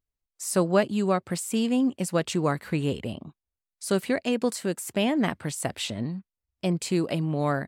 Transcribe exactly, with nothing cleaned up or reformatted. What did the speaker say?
So what you are perceiving is what you are creating. So if you're able to expand that perception into a more